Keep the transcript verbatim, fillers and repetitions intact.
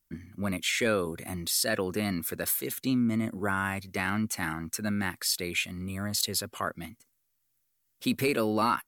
when it showed and settled in for the fifty-minute ride downtown to the Max station nearest his apartment. He paid a lot